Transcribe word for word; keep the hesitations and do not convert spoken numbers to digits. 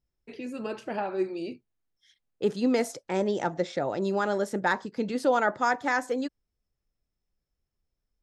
Thank you so much for having me. If you missed any of the show and you want to listen back, you can do so on our podcast, and you